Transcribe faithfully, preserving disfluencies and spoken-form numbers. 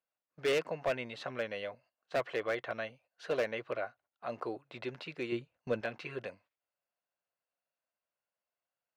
बे कम्पानिनि सामलायनायाव जाफ्लेबाय थानाय सोलायनायफोरा आंखौ दिदोमथि गैयै मोन्दांथि होदों।